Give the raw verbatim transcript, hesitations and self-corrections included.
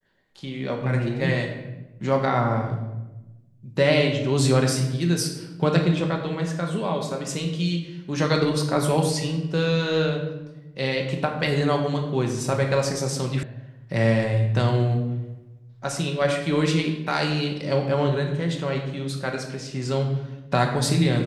que é o cara que Uhum. quer jogar dez, doze horas seguidas, quanto aquele jogador mais casual, sabe? Sem que o jogador casual sinta é, que tá perdendo alguma coisa, sabe? Aquela sensação de. É, então, assim, eu acho que hoje tá aí, é, é uma grande questão aí que os caras precisam estar conciliando.